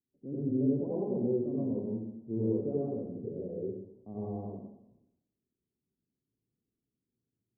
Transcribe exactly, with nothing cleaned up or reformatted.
And then probably some of them who are selling today, uh,